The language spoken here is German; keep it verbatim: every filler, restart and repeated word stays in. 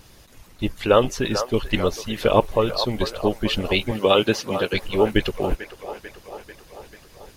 Die Pflanze ist durch die massive Abholzung des tropischen Regenwaldes in der Region bedroht.